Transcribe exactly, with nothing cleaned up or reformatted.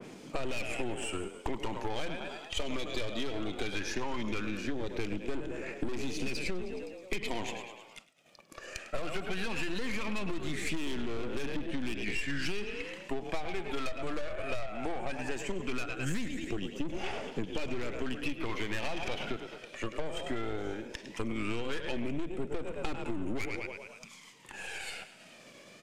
à la France contemporaine, sans m'interdire, le cas échéant, une allusion à telle ou telle législation étrangère. Alors, Monsieur le Président, j'ai légèrement modifié l'intitulé du sujet pour parler de la, la moralisation de la vie politique, et pas de la politique en général, parce que je pense que ça nous aurait emmené peut-être un peu loin.